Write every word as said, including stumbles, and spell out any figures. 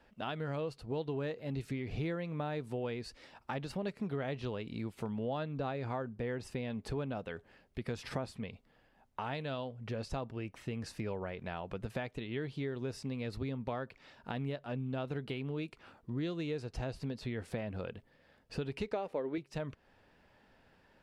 I'm your host, Will DeWitt, and if you're hearing my voice, I just want to congratulate you from one diehard Bears fan to another, because trust me, I know just how bleak things feel right now, but the fact that you're here listening as we embark on yet another game week really is a testament to your fanhood. So to kick off our Week ten...